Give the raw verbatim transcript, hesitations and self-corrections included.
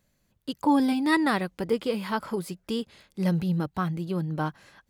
ꯏꯀꯣꯂꯥꯏꯅ ꯅꯥꯔꯛꯄꯗꯒꯤ ꯑꯩꯍꯥꯛ ꯍꯧꯖꯤꯛꯇꯤ ꯂꯝꯕꯤ ꯃꯄꯥꯟꯗ ꯌꯣꯟꯕ